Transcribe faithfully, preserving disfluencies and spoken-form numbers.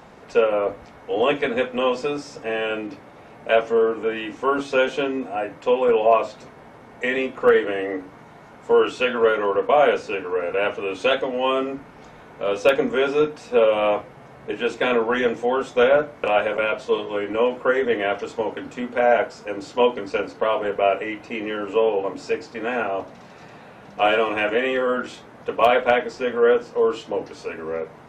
to Lincoln Hypnosis, and after the first session I totally lost any craving for a cigarette or to buy a cigarette. After the second one, uh, second visit, uh, it just kind of reinforced that. I have absolutely no craving after smoking two packs, and smoking since probably about eighteen years old. I'm sixty now. I don't have any urge to buy a pack of cigarettes or smoke a cigarette.